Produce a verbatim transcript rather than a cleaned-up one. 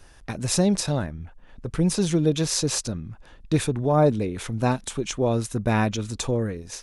At the same time, the prince's religious system differed widely from that which was the badge of the Tories.